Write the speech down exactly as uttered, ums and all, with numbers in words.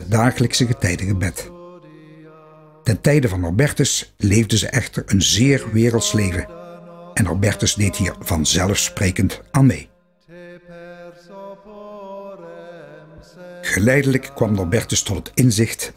dagelijkse getijdengebed. Ten tijde van Norbertus leefden ze echter een zeer werelds leven en Norbertus deed hier vanzelfsprekend aan mee. Geleidelijk kwam Norbertus tot het inzicht